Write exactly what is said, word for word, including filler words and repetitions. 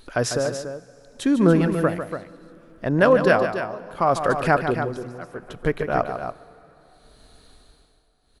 I said, two million francs, and no doubt cost our captain was an effort to pick it up.